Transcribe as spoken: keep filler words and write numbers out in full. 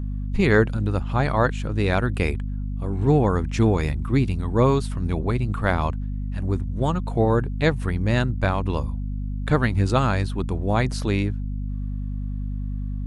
peered under the high arch of the outer gate, a roar of joy and greeting arose from the waiting crowd, and with one accord every man bowed low, covering his eyes with the wide sleeve